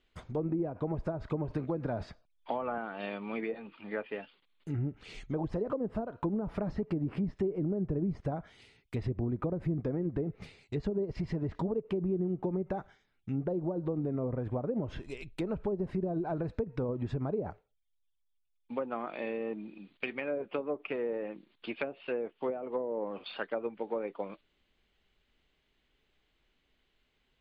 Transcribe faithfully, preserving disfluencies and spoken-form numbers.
Buen día, ¿cómo estás? ¿Cómo te encuentras? Hola, eh, muy bien, gracias. Uh-huh. Me gustaría comenzar con una frase que dijiste en una entrevista que se publicó recientemente, eso de si se descubre que viene un cometa, da igual donde nos resguardemos. ¿Qué nos puedes decir al, al respecto, Josep María? Bueno, eh, primero de todo que quizás eh, fue algo sacado un poco de... Con...